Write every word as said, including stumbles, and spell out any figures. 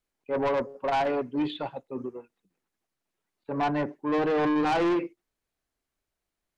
केवल प्राय दुईश हाथ दूर से कूल ओह्लाई